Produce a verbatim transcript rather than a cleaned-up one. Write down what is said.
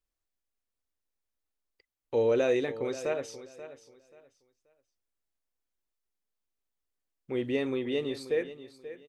Hola Dylan, ¿cómo estás? Muy bien, muy bien. ¿Y usted?